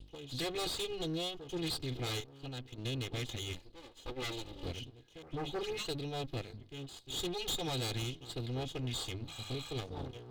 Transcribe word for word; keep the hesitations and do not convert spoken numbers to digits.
जेब्लासिम नोङो पुलिसनिफ्राय खोनाफिननो नेबाय थायो अब्ला लोगोफोर नखरनि सोद्रोमाफोर सुबुं समाजारि सोद्रोमाफोरनिसिम कल खालामो।